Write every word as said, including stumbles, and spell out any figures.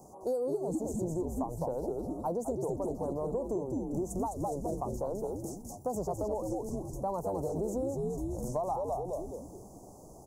A A assist is build function. I just need to open the camera, go to this light input function, press the shutter mode, tell my friend to get busy, and voila.